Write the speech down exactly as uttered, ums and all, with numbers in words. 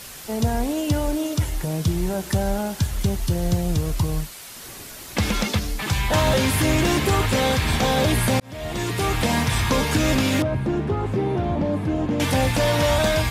出ないように鍵はかけておこう。愛するとか愛されるとか僕には少し重すぎたから